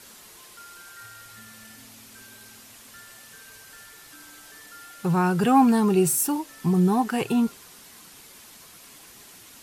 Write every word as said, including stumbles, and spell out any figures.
В огромном лесу много интересного.